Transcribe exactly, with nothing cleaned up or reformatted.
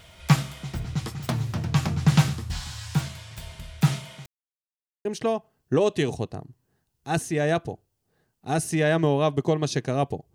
שלו לא הותיר חותם. אסי היה פה. אסי היה מעורב בכל מה שקרה פה.